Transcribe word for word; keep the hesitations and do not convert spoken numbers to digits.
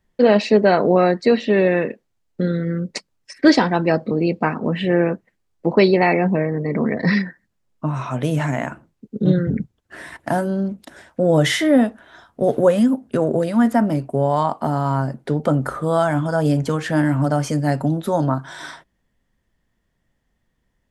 是的，是的，我就是，嗯，思想上比较独立吧，我是不会依赖任何人的那种人。哇，好厉害呀！嗯嗯嗯，我是我我因有我因为在美国呃读本科，然后到研究生，然后到现在工作嘛，